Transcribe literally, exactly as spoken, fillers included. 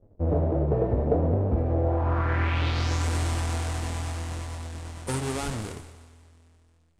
Orlando.